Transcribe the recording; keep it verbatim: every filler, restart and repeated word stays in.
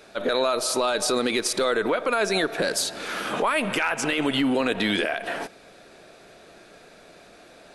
I've got a lot of slides, so let me get started. Weaponizing your pets. Why in God's name would you want to do that?